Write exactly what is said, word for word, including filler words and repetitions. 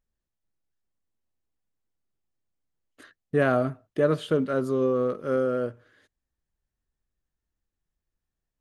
Ja, ja, das stimmt. Also, äh